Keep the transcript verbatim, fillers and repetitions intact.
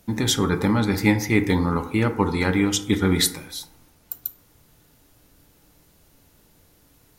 sobre temas de ciencia y tecnología por diarios y revistas.